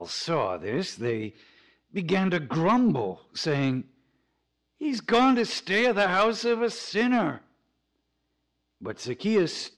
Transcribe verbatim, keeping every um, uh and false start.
saw this, they began to grumble, saying, "He's gone to stay at the house of a sinner." But Zacchaeus